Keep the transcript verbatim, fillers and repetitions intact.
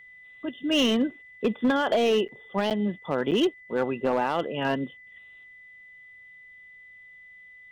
which means it's not a friends party where we go out and